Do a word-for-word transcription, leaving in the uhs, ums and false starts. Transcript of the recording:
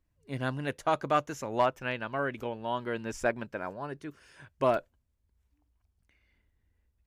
And I'm going to talk about this a lot tonight. And I'm already going longer in this segment than I wanted to. But